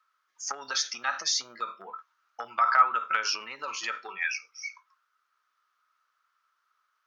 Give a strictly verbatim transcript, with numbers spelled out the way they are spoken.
Fou destinat a Singapur, on va caure presoner dels japonesos.